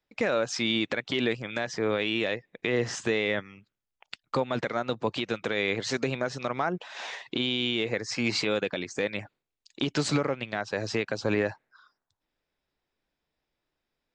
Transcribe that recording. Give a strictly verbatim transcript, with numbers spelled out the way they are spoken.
Me quedo así tranquilo en gimnasio ahí, eh, este, mm, como alternando un poquito entre ejercicio de gimnasio normal y ejercicio de calistenia. ¿Y tú solo running haces así de casualidad?